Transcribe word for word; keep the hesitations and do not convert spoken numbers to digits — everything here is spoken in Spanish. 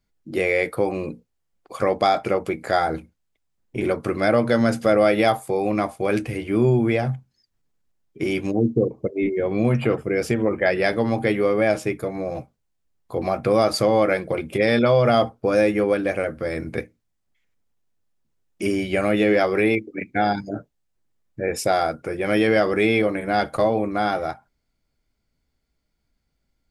Llegué con ropa tropical y lo primero que me esperó allá fue una fuerte lluvia y mucho frío, mucho frío, sí, porque allá como que llueve así como, como a todas horas, en cualquier hora puede llover de repente. Y yo no llevé abrigo ni nada, exacto, yo no llevé abrigo ni nada, con nada.